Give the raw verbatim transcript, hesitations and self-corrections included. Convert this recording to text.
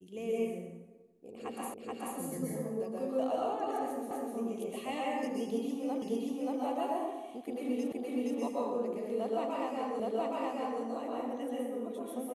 لازم يعني حتى حتى الصوم ده كل أربعة لازم استحالة نجيب نجيب الأربع ده ممكن نخليه ممكن نخليه بابا لكن الأربع حاجة الأربع حاجة لازم نروح نصلي